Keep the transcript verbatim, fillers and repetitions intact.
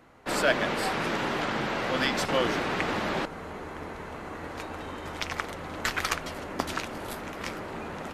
Seconds for the explosion.